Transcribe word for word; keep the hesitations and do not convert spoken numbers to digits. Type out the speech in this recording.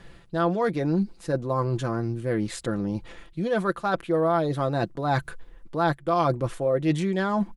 "Now, Morgan," said Long John very sternly, "you never clapped your eyes on that black, black dog before, did you now?"